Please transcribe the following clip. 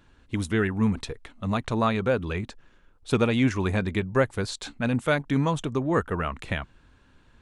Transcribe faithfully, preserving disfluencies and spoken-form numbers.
He was very rheumatic and liked to lie abed late, so that I usually had to get breakfast and in fact do most of the work around camp.